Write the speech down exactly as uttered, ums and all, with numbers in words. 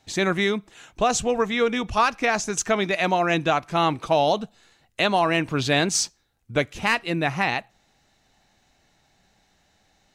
interview. Plus, we'll review a new podcast that's coming to M R N dot com called M R N Presents The Cat in the Hat.